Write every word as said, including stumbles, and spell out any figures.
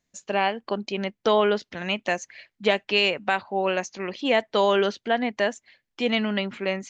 astral contiene todos los planetas, ya que bajo la astrología todos los planetas tienen una influencia